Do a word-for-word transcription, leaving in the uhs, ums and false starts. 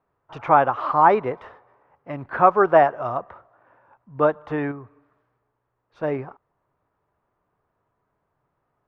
to try to hide it and cover that up, but to say,